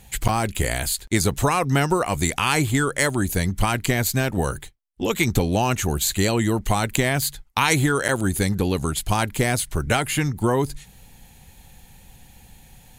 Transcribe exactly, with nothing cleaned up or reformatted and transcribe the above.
Podcast is a proud member of the I Hear Everything Podcast Network. Looking to launch or scale your podcast? I Hear Everything delivers podcast production, growth,